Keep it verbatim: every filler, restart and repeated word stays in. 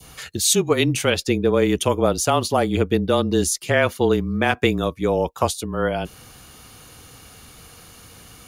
it's super interesting the way you talk about it. It sounds like you have been done this carefully mapping of your customer and